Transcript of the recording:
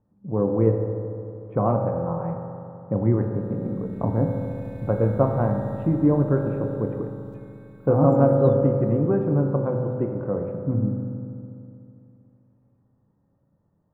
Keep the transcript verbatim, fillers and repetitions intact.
were with Jonathan and I, and we were speaking English. Okay. But then sometimes she's the only person she'll switch with. So oh. sometimes they'll speak in English, and then sometimes they'll speak in Croatian. Mm-hmm.